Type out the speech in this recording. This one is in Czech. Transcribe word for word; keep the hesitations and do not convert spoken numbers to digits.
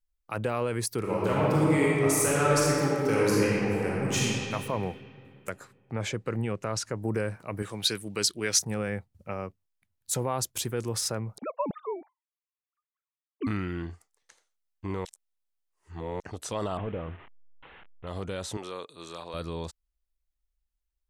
a dále vystudoval dramaturgii a scénaristiku, kterou se jim učí na FAMu. Tak naše první otázka bude, abychom si vůbec ujasnili, co vás přivedlo sem. Hmm. No, no, docela náhoda. Náhoda, já jsem za, zahlédl